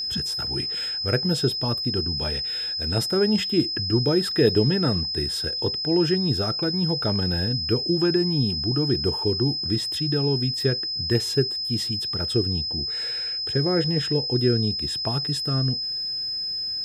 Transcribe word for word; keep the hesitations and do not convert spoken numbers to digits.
představuji. Vraťme se zpátky do Dubaje. Na staveništi dubajské dominanty se od položení základního kamene do uvedení budovy do chodu vystřídalo víc jak deset tisíc pracovníků. Převážně šlo o dělníky z Pákistánu,